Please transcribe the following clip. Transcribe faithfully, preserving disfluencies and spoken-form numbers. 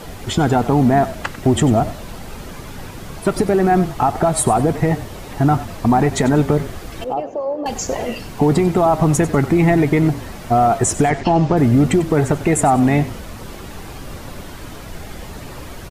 पूछना चाहता हूँ, मैं पूछूंगा। सबसे पहले मैम आपका स्वागत है है ना हमारे चैनल पर। Thank you so much sir. Coaching तो आप हमसे पढ़ती हैं, लेकिन आ, इस प्लेटफॉर्म पर यूट्यूब पर सबके सामने